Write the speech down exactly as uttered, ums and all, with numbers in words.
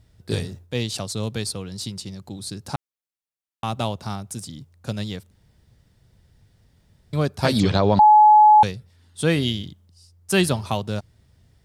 对，被小时候被熟人性侵的故事，他发到他自己可能也，因为他以为他忘，对，所以这一种好的